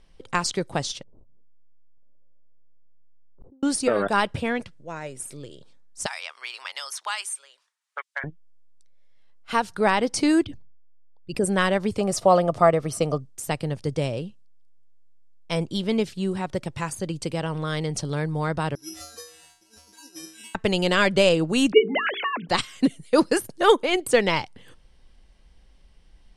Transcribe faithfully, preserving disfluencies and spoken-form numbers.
Ask your question. Choose your right. godparent wisely. Sorry, I'm reading my notes. Wisely. Okay. Have gratitude, because not everything is falling apart every single second of the day. And even if you have the capacity to get online and to learn more about it happening in our day, we did not have that. There was no internet.